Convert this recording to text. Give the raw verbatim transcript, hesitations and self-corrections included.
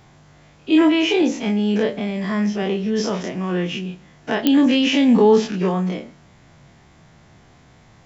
Innovation is enabled and enhanced by the use of technology, but innovation goes beyond that.